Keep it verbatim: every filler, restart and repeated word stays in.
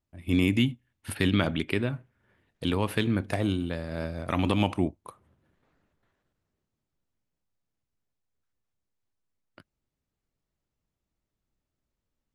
هنيدي في فيلم قبل كده، اللي هو فيلم بتاع ال- رمضان مبروك.